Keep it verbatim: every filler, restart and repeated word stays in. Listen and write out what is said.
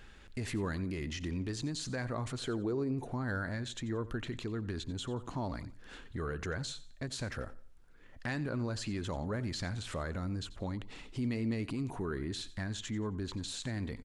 If you are engaged in business, that officer will inquire as to your particular business or calling, your address, et cetera. And unless he is already satisfied on this point, he may make inquiries as to your business standing.